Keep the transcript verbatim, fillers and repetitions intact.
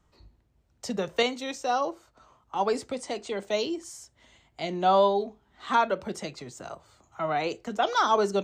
to defend yourself. Always protect your face and know how to protect yourself. All right. Because I'm not always going